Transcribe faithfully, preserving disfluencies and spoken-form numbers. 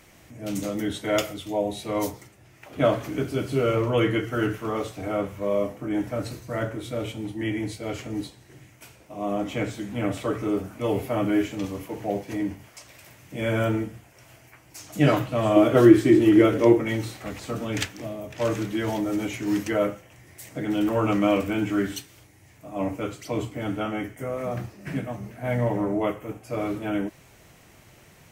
and uh, new staff as well. So, you know, it's, it's a really good period for us to have uh, pretty intensive practice sessions, meeting sessions, uh, a chance to, you know, start to build a foundation of a football team. And, you know, uh, every season you got openings. That's certainly uh, part of the deal. And then this year we've got like an inordinate amount of injuries. I don't know if that's post-pandemic, uh, you know, hangover or what, but uh, anyway.